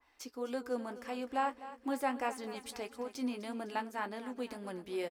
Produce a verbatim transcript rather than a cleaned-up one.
पार्थिखौ लोगो मोनखायोब्ला मोजां गाज्रिनि फिथायखौ दिनैनो मोनलांजानो लुबैदोंमोन बियो.